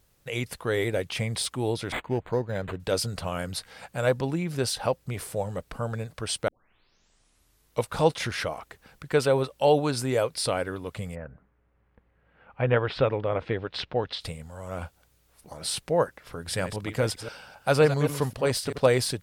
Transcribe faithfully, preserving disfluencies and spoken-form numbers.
eighth grade, I changed schools or school programs a dozen times, and I believe this helped me form a permanent perspective of culture shock, because I was always the outsider looking in. I never settled on a favorite sports team or on a, on a sport, for example, because as I moved from place to place, it